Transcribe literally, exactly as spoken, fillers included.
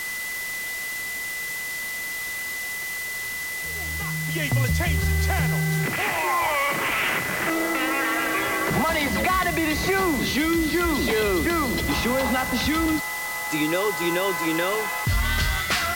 Be able to change the channel. Money's gotta be the shoes. Shoes, shoes, shoes. You sure it's not the shoes? Do you know? Do you know? Do you know?